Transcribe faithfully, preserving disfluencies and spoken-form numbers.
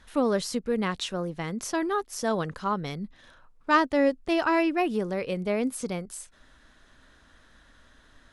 Fuller supernatural events are not so uncommon. Rather, they are irregular in their incidence.